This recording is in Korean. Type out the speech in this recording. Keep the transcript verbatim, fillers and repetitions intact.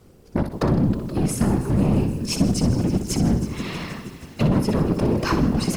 일상에 진짜 모르겠지만 에너지로부터 다른 곳이